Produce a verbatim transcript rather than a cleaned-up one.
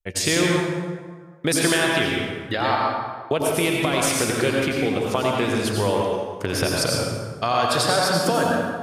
Two, Mister Matthew. Yeah. What's the advice for the good people in the funny business world for this episode? Uh, just have some fun.